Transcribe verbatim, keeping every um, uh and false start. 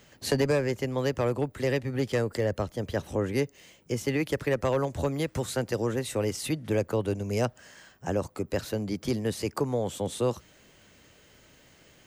Ce débat avait été demandé par le groupe Les Républicains auquel appartient Pierre Frogier, et c'est lui qui a pris la parole en premier pour s'interroger sur les suites de l'accord de Nouméa, alors que personne, dit-il, ne sait comment on s'en sort.